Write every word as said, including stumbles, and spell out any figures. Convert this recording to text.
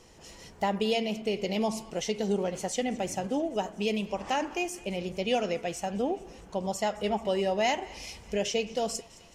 También este, tenemos proyectos de urbanización en Paysandú, bien importantes, en el interior de Paysandú, como se ha, hemos podido ver, proyectos